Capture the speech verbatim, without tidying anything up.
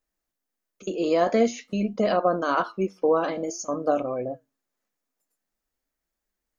Die Erde spielte aber nach wie vor eine Sonderrolle.